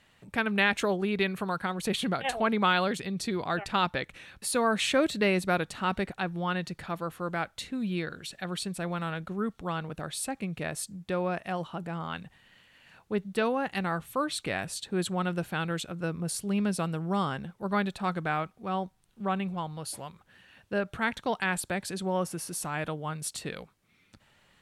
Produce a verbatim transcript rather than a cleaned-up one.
kind of natural lead in from our conversation about yeah. twenty milers into our yeah. topic. So our show today is about a topic I've wanted to cover for about two years, ever since I went on a group run with our second guest, Doa El-Hagan. With Doa and our first guest, who is one of the founders of the Muslimas on the Run, we're going to talk about, well, running while Muslim. The practical aspects as well as the societal ones too.